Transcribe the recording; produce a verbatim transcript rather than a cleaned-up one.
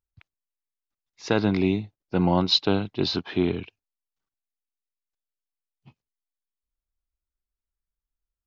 Suddenly, the monster disappeared.